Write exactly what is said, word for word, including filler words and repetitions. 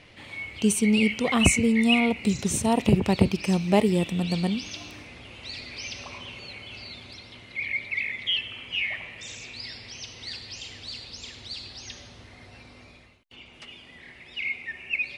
Di sini itu aslinya lebih besar daripada di gambar ya teman-teman.